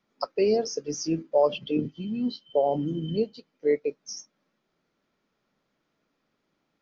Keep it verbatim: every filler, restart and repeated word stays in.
"Affairs" received positive reviews from music critics.